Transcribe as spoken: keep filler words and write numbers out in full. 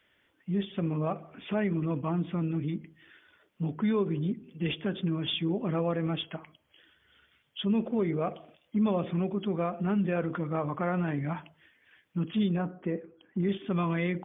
イエス様は最後の晩餐の日、木曜日に弟子たちの足を洗われました。その行為は、今はそのことが何であるかがわからないが、後になってイエス様が栄